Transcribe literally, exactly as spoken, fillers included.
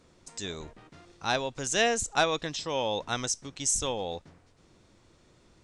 do. I will possess, I will control, I'm a spooky soul.